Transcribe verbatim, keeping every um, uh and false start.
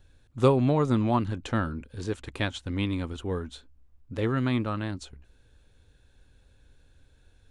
Though more than one had turned, as if to catch the meaning of his words, they remained unanswered.